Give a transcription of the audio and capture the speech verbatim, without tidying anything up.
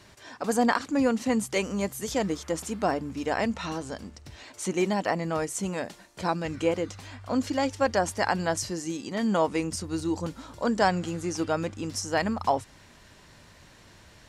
Aber seine acht Millionen Fans denken jetzt sicherlich, dass die beiden wieder ein Paar sind. Selena hat eine neue Single, Come and Get It, und vielleicht war das der Anlass für sie, ihn in Norwegen zu besuchen, und dann ging sie sogar mit ihm zu seinem Auftritt.